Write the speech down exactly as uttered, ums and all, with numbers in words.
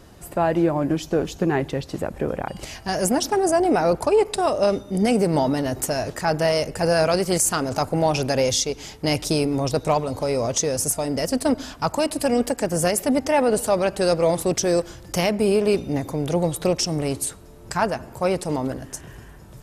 stvari je ono što, što najčešće zapravo radi. Znaš šta me zanima? Koji je to negdje moment kada, je, kada roditelj sam ili tako može da reši neki možda problem koji je uočio sa svojim detetom, a koji je to trenutak kada zaista bi trebao da se obrati u dobrom slučaju tebi ili nekom drugom stručnom licu? Kada? Koji je to moment?